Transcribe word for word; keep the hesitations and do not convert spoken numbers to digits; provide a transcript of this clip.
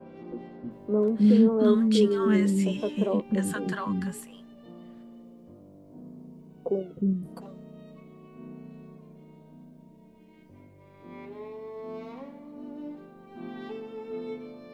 Não tinham, não esse, tinham esse, essa troca, essa troca assim. Com, com.